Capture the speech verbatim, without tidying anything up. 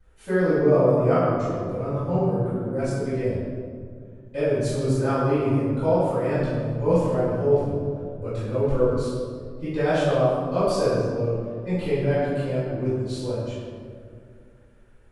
fairly well in the outro, but on the homeward we rested again. Evans, who was now leading it, called for Anto, and both tried to hold him, but to no purpose. He dashed off, upset his load, and came back to camp with the sledge.